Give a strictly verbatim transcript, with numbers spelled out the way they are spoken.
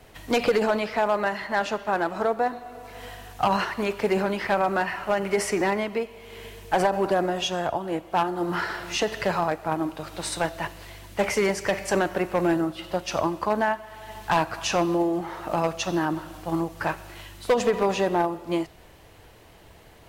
Niekedy ho nechávame nášho Pána v hrobe a niekedy ho nechávame len kdesi na nebi a zabúdame, že on je pánom všetkého, aj pánom tohto sveta. Tak si dneska chceme pripomenúť to, čo on koná a k čomu, čo nám ponúka. Služby Božie majú dnes